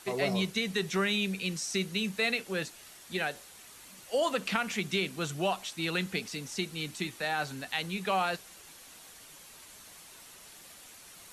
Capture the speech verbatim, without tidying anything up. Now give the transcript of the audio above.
Oh, wow. And you did the Dream in Sydney. Then it was, you know, all the country did was watch the Olympics in Sydney in two thousand, and you guys